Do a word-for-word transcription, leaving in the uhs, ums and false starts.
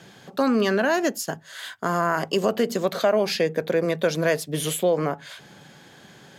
Он мне нравится, и вот эти вот хорошие, которые мне тоже нравятся, безусловно,